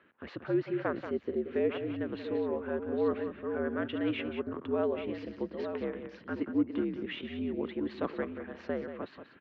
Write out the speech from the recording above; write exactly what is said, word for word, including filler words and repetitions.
I suppose he fancied that if Verginie never saw or heard more of him, her imagination would not dwell on his simple disappearance, as it would do if she knew what he was suffering for her sake.